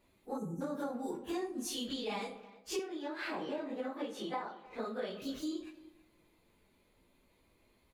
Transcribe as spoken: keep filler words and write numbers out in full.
网络购物更趋必然，这里有海量的优惠渠道，通过 A P P。